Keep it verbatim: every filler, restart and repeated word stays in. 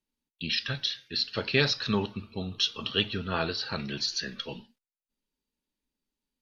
Die Stadt ist Verkehrsknotenpunkt und regionales Handelszentrum.